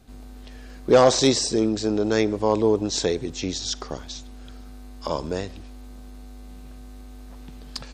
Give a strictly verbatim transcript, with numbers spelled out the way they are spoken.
We ask these things in the name of our Lord and Saviour, Jesus Christ. Amen.